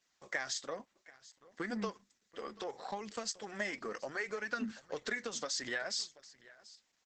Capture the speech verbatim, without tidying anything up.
κάστρο, που είναι το, το, το Holdfast του Maegor. Ο Maegor ήταν ο τρίτος βασιλιάς